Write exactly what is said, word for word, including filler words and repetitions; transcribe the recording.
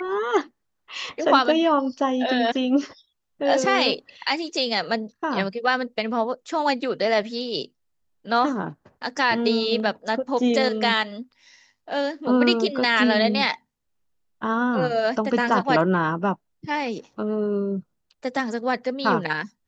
ด้วยความมันฉันก็ยอมใจเออจริงๆเออเออใช่อันที่จริงอ่ะมันค่ะอย่ามาคิดว่ามันเป็นเพราะว่าช่วงวันหยุดด้วยแหละพี่เนาะค่ะอากาศดีอืมแบบนัดก็พบเจอจริงกันเออหเออนูไม่ได้กินนานก็จริงแล้วนะเนี่ยอ่าเออแต่ต้องไปต่างจังหวัด จัดแล้วนะแบบใช่เออแต่ต่างจังหวัดก็มีอยู่นะค่ะ